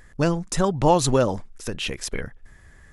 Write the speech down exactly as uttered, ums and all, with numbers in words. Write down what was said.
"Well, tell Boswell," said Shakespeare.